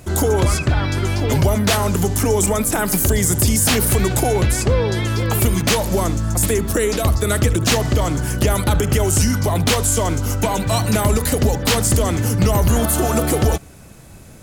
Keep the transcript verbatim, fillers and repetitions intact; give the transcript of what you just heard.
Cause. And one round of applause, one time for Fraser T. Smith on the chords. I think we got one. I stay prayed up, then I get the job done. Yeah, I'm Abigail's youth, but I'm God's son. But I'm up now, look at what God's done. Nah, real talk, look at what